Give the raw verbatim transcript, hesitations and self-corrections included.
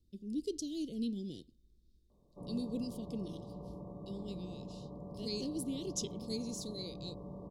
We could die at any moment, and we wouldn't fucking know. Oh my gosh. That, that was the attitude. Crazy story. Uh,